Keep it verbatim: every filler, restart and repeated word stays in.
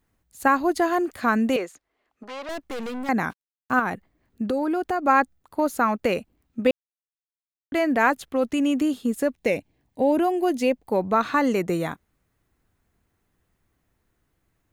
ᱥᱟᱦᱡᱟᱦᱟᱱ ᱠᱷᱟᱱᱫᱮᱥ, ᱵᱮᱨᱟᱨ ᱛᱮᱞᱮᱝᱜᱟᱱᱟ ᱟᱨ ᱫᱚᱣᱞᱚᱛᱟᱵᱟᱫ ᱠᱚ ᱥᱟᱣᱛᱮ ᱵᱮᱱᱟᱣ ᱨᱮᱱ ᱨᱟᱡᱽᱯᱨᱚᱛᱤᱱᱤᱫᱷᱤ ᱦᱤᱥᱟᱹᱵᱛᱮ ᱳᱣᱨᱚᱝᱜᱚᱡᱮᱵ ᱠᱚ ᱵᱟᱦᱟᱞ ᱞᱮᱫᱮᱭᱟ ᱾